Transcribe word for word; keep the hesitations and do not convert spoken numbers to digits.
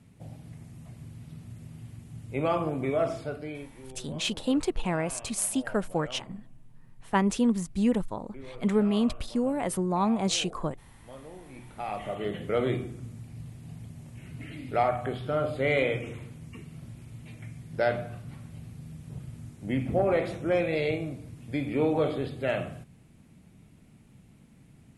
She came to Paris to seek her fortune. Fantine was beautiful and remained pure as long as she could. Lord Krishna said that before explaining the yoga system,